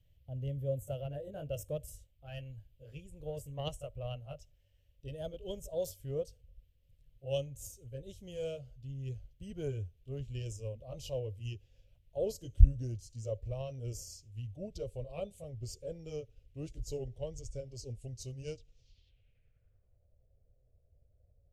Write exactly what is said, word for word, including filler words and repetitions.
an dem wir uns daran erinnern, dass Gott einen riesengroßen Masterplan hat, den er mit uns ausführt. Und wenn ich mir die Bibel durchlese und anschaue, wie ausgeklügelt dieser Plan ist, wie gut er von Anfang bis Ende durchgezogen, konsistent ist und funktioniert,